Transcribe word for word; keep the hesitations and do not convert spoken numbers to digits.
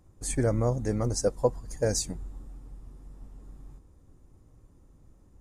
reçut la mort des mains de sa propre création.